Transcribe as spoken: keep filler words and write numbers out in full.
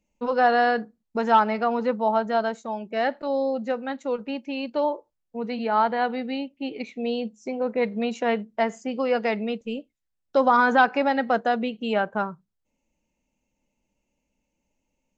वगैरह बजाने का मुझे बहुत ज्यादा शौक है। तो जब मैं छोटी थी तो मुझे याद है अभी भी कि इशमीत सिंह एकेडमी, शायद ऐसी कोई एकेडमी थी, तो वहां जाके मैंने पता भी किया था।